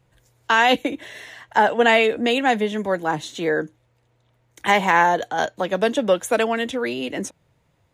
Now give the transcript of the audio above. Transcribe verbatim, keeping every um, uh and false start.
I, uh, when I made my vision board last year, I had uh, like a bunch of books that I wanted to read. And so